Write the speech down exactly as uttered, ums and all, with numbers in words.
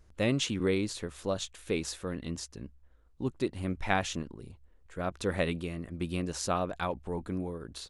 Then she raised her flushed face for an instant, looked at him passionately, dropped her head again, and began to sob out broken words.